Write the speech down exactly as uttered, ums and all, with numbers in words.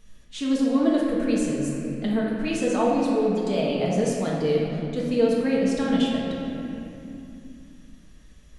She was a woman of caprices, and her caprices always ruled the day, as this one did, to Theo's great astonishment.